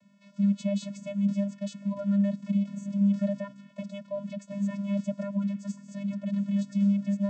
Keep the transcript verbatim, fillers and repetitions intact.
Включающихся медицинская школа номер три Звенигорода. Такие комплексные занятия проводятся с целью предупреждения безнадежности